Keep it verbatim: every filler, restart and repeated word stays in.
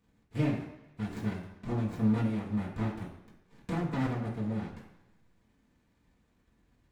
Here, I said, pulling from many of my pockets. Don't bother with the map.